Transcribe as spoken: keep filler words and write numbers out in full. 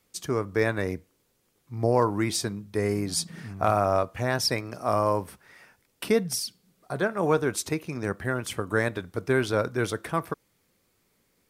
to have been a more recent days mm-hmm. uh, passing of kids. I don't know whether it's taking their parents for granted, but there's a there's a comfort